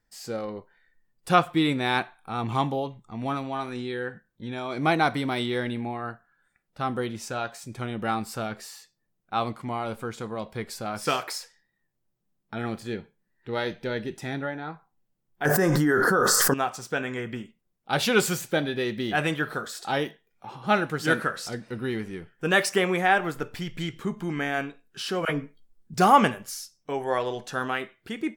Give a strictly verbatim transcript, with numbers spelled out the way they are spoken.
So tough beating that. I'm humbled. I'm one and one on the year. You know, it might not be my year anymore. Tom Brady sucks. Antonio Brown sucks. Alvin Kamara, the first overall pick, sucks. Sucks. I don't know what to do. Do I do I get tanned right now? I think you're cursed from not suspending A B. I should have suspended A B. I think you're cursed. I one hundred percent you're cursed. I agree with you. The next game we had was the P P Poo Poo Man showing dominance over our little termite. P P